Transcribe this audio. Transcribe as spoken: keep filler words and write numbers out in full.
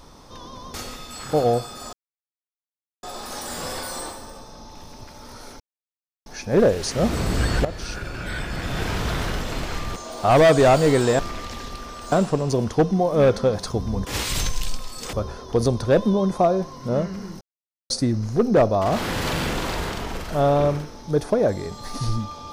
Oh oh. Wie schnell der ist, ne? Klatsch. Aber wir haben hier gelernt von unserem Truppen, äh, Truppenunfall, von unserem Treppenunfall, ne? Dass die wunderbar ähm, mit Feuer gehen.